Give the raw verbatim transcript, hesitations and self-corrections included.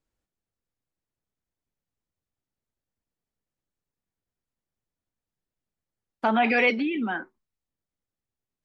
Sana göre değil mi?